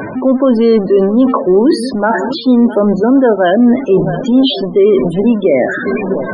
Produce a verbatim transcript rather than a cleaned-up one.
composé de Nick Roos, Martin van Zonderen et Dijs de Vlieger.